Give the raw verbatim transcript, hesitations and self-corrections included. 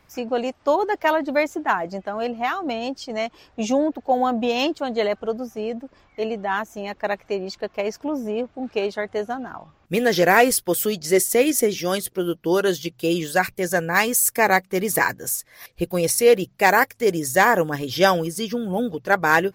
consigo ali toda aquela diversidade. Então ele realmente, né, junto com o ambiente onde ele é produzido, ele dá assim a característica que é exclusiva para um queijo artesanal. Minas Gerais possui dezesseis regiões produtoras de queijos artesanais caracterizadas. Reconhecer e caracterizar uma região exige um longo trabalho